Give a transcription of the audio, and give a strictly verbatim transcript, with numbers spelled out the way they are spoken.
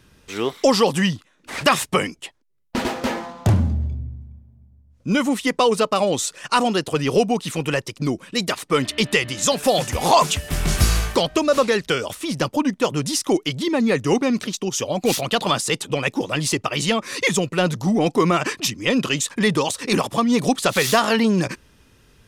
Bonjour. Aujourd'hui, Daft Punk. Ne vous fiez pas aux apparences. Avant d'être des robots qui font de la techno, les Daft Punk étaient des enfants du rock. Quand Thomas Bangalter, fils d'un producteur de disco, et Guy Maniel de Oben Christo se rencontrent en quatre-vingt-sept dans la cour d'un lycée parisien, ils ont plein de goûts en commun. Jimi Hendrix, les Doors et leur premier groupe s'appelle Darlene.